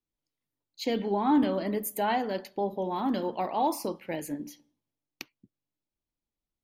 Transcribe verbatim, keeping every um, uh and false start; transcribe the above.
Cebuano and its dialect Boholano are also present.